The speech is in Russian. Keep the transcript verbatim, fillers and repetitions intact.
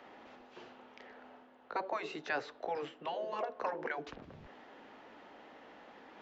какой сейчас курс доллара к рублю